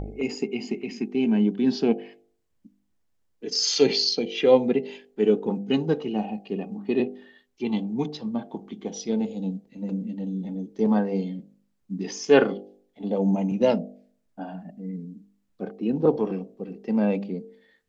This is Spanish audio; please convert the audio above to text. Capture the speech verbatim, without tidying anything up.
ese, ese, ese tema. Yo pienso, soy, soy yo hombre, pero comprendo que las, que las mujeres tienen muchas más complicaciones en el, en el, en el, en el tema de, de ser en la humanidad. Ah, eh, partiendo por, por el tema de que